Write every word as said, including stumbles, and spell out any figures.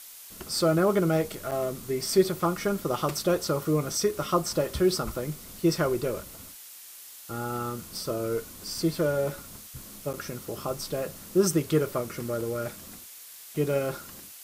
So now we're going to make um, the setter function for the H U D state. So if we want to set the H U D state to something, here's how we do it. Um, so setter function for H U D state. This is the getter function, by the way. Getter